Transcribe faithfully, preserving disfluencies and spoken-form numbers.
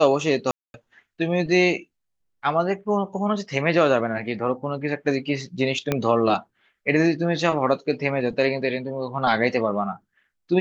অবশ্যই যেতে হবে। তুমি যদি আমাদের কখনো কখনো হচ্ছে থেমে যাওয়া যাবে না আর কি। ধরো কোনো কিছু একটা যে কি- জিনিস তুমি ধরলা, এটা যদি তুমি চাও হঠাৎ করে থেমে যাও, তাহলে কিন্তু এটা নিয়ে তুমি কখনো আগাইতে পারবা না। তুমি